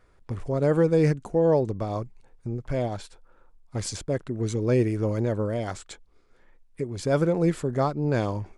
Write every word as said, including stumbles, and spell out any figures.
But whatever they had quarreled about in the past, I suspect it was a lady, though I never asked. It was evidently forgotten now,